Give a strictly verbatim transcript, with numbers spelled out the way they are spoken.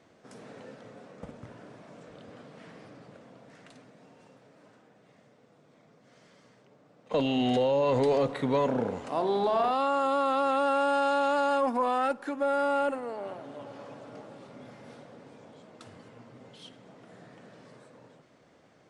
الله أكبر الله أكبر